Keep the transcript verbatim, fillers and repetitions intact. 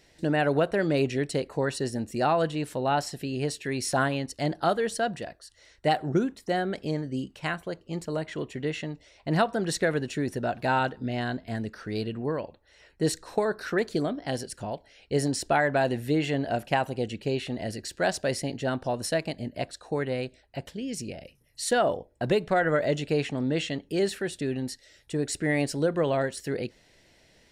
No matter what their major, take courses in theology, philosophy, history, science, and other subjects that root them in the Catholic intellectual tradition and help them discover the truth about God, man, and the created world. This core curriculum, as it's called, is inspired by the vision of Catholic education as expressed by Saint John Paul the Second in Ex Corde Ecclesiae. So, a big part of our educational mission is for students to experience liberal arts through a